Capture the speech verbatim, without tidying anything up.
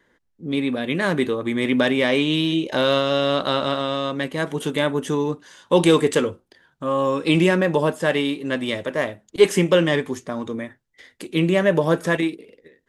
मेरी बारी ना, अभी तो अभी मेरी बारी आई। अ, अ, अ, अ, मैं क्या पूछूं क्या पूछूं। ओके ओके चलो। अ, इंडिया में बहुत सारी नदियां हैं, पता है। एक सिंपल मैं भी पूछता हूँ तुम्हें कि इंडिया में बहुत सारी